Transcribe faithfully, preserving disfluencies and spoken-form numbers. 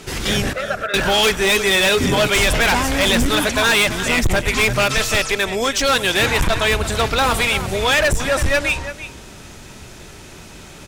Y el point de Eddie en el último golpe y espera, el esto no afecta a nadie. Static Game para T C tiene mucho daño. Eddie está todavía mucho tiempo plano, Fini muere, sí o sí, Eddie.